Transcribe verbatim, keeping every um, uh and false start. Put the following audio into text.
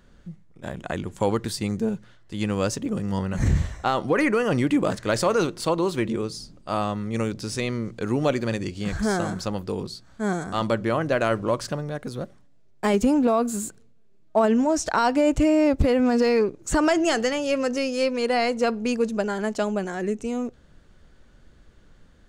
I, I look forward to seeing the the university going moment. Uh, what are you doing on YouTube आजकल? I saw the saw those videos. Um, you know, it's the same room वाली तो मैंने देखी हैं some some of those. Um, but beyond that, are vlogs coming back as well? I think vlogs almost आ गए थे. फिर मुझे समझ नहीं आता ना, ये मुझे ये मेरा है, जब भी कुछ बनाना चाहूँ बना लेती हूँ.